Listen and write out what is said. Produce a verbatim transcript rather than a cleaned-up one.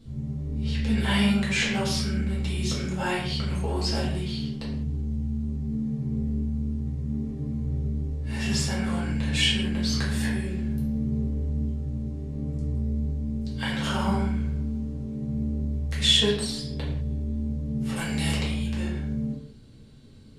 Ich bin eingeschlossen in diesem weichen rosa Licht. Es ist ein wunderschönes Gefühl. Ein Raum, geschützt von der Liebe.